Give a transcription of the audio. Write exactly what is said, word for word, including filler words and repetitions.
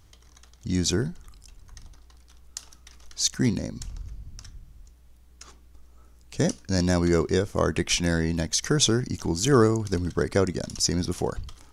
user, screen name. Okay, and then now we go if our dictionary next cursor equals zero, then we break out again, same as before.